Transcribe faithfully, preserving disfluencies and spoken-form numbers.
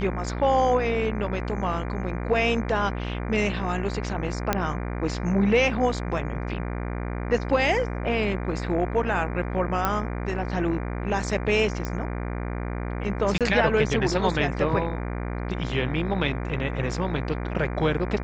yo más joven, no me tomaban como en cuenta, me dejaban los exámenes para pues muy lejos, bueno, en fin. Después, eh, pues hubo por la reforma de la salud, las C P S, ¿no? Sí, Entonces ya claro, lo que del yo en ese Seguro Social se fue. momento, y yo en mi momento, en, e- en ese momento recuerdo que